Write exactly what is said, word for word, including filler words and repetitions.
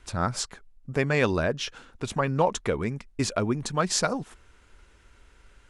task, they may allege that my not going is owing to myself.